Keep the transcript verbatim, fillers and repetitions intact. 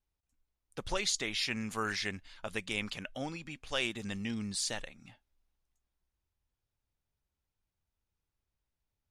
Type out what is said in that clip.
The PlayStation version of the game can only be played in the noon setting.